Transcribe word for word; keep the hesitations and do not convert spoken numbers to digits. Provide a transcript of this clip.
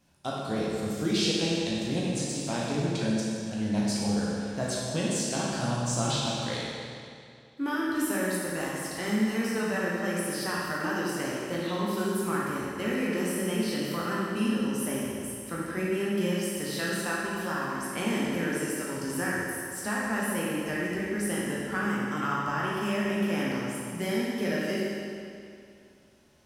Upgrade for free shipping and three hundred sixty-five day returns on your next order. That's quince.com slash upgrade. Mom deserves the best, and there's no better place to shop for Mother's Day than Whole Foods Market. They're your destination for unbeatable savings. From premium gifts to show-stopping flowers and irresistible desserts. Start by saving thirty-three percent with Prime on all body care and candles. Then get a fifty